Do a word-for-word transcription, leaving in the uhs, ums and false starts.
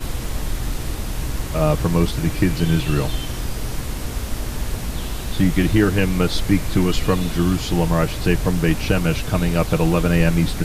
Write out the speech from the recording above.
uh, for most of the kids in Israel. So you could hear him uh, speak to us from Jerusalem, or I should say from Beit Shemesh, coming up at eleven A M Eastern